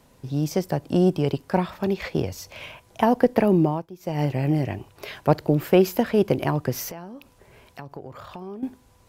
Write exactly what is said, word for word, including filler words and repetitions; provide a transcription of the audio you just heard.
Jesus, dat U deur die krag van die Gees elke traumatiese herinnering wat kom vestig het in elke sel, elke orgaan,